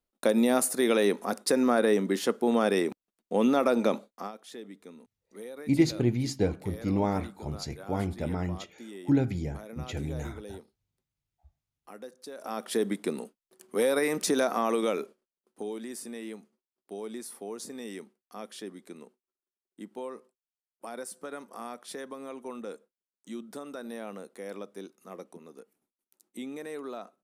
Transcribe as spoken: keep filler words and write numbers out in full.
കന്യാസ്ത്രീകളെയും അച്ഛന്മാരെയും ബിഷപ്പുമാരെയും ഒന്നടങ്കം ആക്ഷേപിക്കുന്നു. Ed es prevista continuar consequentemente con la via incaminata. അടച്ച് ആക്ഷേപിക്കുന്നു. വേറെയും ചില ആളുകൾ പോലീസിനെയും പോലീസ് ഫോഴ്സിനെയും ആക്ഷേപിക്കുന്നു. ഇപ്പോൾ പരസ്പരം ആക്ഷേപങ്ങൾ കൊണ്ട് യുദ്ധം തന്നെയാണ് കേരളത്തിൽ നടക്കുന്നത്. ഇങ്ങനെയുള്ള